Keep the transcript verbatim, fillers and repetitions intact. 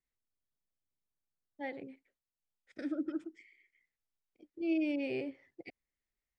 अरे। जी।